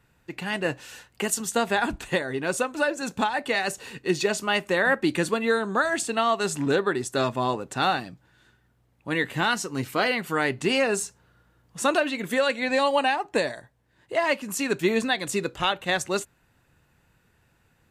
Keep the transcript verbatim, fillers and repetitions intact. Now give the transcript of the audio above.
to kind of get some stuff out there. You know, sometimes this podcast is just my therapy, because when you're immersed in all this liberty stuff all the time, when you're constantly fighting for ideas, well, sometimes you can feel like you're the only one out there. Yeah, I can see the views and I can see the podcast list.